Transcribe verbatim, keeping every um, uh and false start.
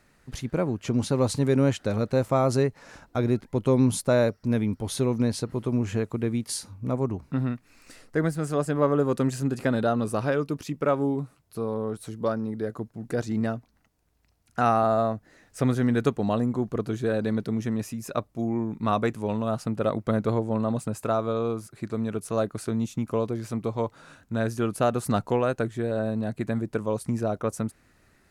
přípravu, čemu se vlastně věnuješ v téhleté fázi a kdy potom z té, nevím, posilovny se potom už jako jde víc na vodu. Mm-hmm. Tak my jsme se vlastně bavili o tom, že jsem teďka nedávno zahájil tu přípravu, to, což byla někdy jako půlka října. A samozřejmě jde to pomalinku, protože dejme tomu, že měsíc a půl má být volno, já jsem teda úplně toho volna moc nestrávil, chytlo mě docela jako silniční kolo, takže jsem toho najezdil docela dost na kole, takže nějaký ten vytrvalostní základ jsem